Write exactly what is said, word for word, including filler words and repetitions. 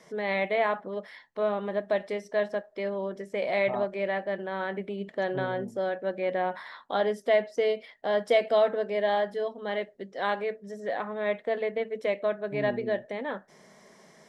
में ऐड है, आप प, मतलब परचेज कर सकते हो, जैसे ऐड हाँ। वगैरह करना, डिलीट करना, हम्म। इंसर्ट वगैरह। और इस टाइप से चेकआउट वगैरह जो हमारे आगे, जैसे हम ऐड कर लेते हैं फिर चेकआउट वगैरह भी हम्म। करते हैं ना।